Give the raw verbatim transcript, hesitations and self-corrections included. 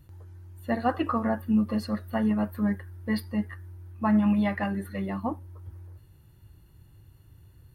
Zergatik kobratzen dute sortzaile batzuek bestek baino milaka aldiz gehiago?